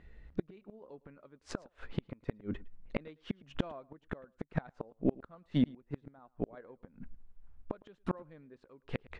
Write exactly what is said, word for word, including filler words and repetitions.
The gate will open of itself, he continued, and a huge dog which guards the castle will come to you with his mouth wide open. But just throw him this oat cake.